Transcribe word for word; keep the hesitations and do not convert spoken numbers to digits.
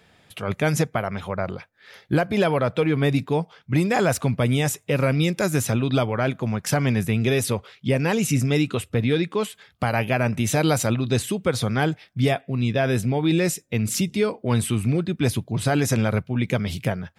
nuestro alcance para mejorarla. Lapi Laboratorio Médico brinda a las compañías herramientas de salud laboral como exámenes de ingreso y análisis médicos periódicos para garantizar la salud de su personal vía unidades móviles en sitio o en sus múltiples sucursales en la República Mexicana.